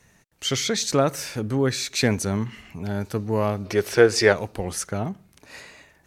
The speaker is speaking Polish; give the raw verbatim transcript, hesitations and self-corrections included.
Przez sześć lat byłeś księdzem. To była diecezja opolska.